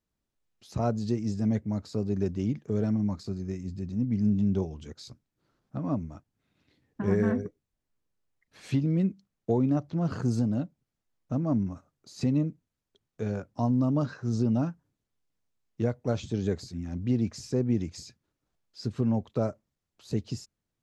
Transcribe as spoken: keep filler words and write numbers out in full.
sadece izlemek maksadıyla değil, öğrenme maksadıyla izlediğini bilincinde olacaksın. Tamam mı? Hı Ee, hı. Filmin oynatma hızını, tamam mı, senin e, anlama hızına yaklaştıracaksın. Yani bir x ise bir x, sıfır nokta sekiz